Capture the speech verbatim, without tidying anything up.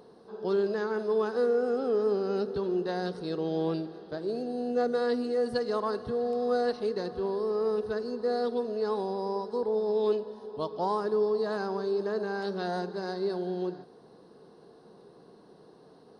قل نعم وأنتم داخرون فإنما هي زجرة واحدة فإذا هم ينظرون وقالوا يا ويلنا هذا يوم الدين